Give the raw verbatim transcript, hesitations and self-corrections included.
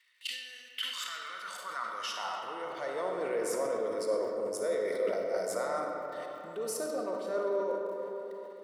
که تو خلوت خودم داشتم روی پیام رضوان دو هزار و پانزده آیت النظم دو سه تا نکته رو